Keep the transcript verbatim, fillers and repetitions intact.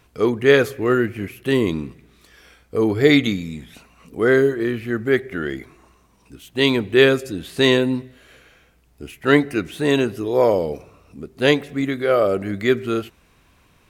O death, where is your sting? O Hades, where is your victory? The sting of death is sin. The strength of sin is the law. But thanks be to God who gives us